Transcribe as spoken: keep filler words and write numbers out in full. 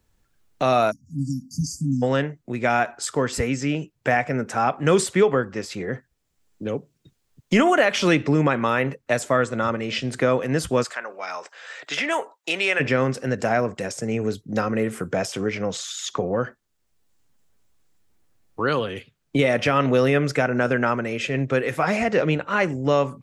Uh, Nolan, we got Scorsese back in the top. No Spielberg this year. Nope. You know what actually blew my mind as far as the nominations go? And this was kind of wild. Did you know Indiana Jones and the Dial of Destiny was nominated for Best Original Score? Really? Yeah, John Williams got another nomination. But if I had to, I mean, I love